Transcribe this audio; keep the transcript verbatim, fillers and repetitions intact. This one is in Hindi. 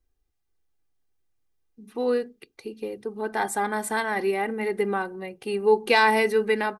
वो ठीक है, तो बहुत आसान आसान आ रही है यार मेरे दिमाग में कि वो क्या है जो बिना